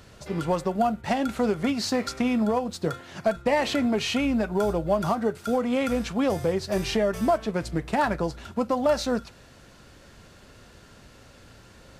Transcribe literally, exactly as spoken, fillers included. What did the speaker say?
was the one penned for the V sixteen Roadster, a dashing machine that rode a one hundred forty-eight inch wheelbase and shared much of its mechanicals with the lesser